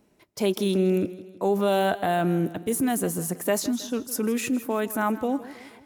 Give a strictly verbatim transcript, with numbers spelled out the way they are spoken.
taking over um, a business as a succession solution, for example.